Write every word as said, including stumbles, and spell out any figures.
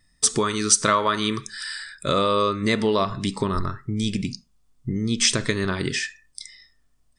spojení so stravovaním uh, nebola vykonaná. Nikdy. Nič také nenájdeš.